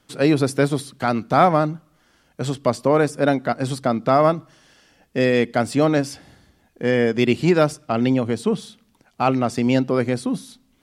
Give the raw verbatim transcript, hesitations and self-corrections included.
Ellos, este, esos cantaban, esos pastores, eran, esos cantaban eh, canciones eh, dirigidas al niño Jesús, al nacimiento de Jesús.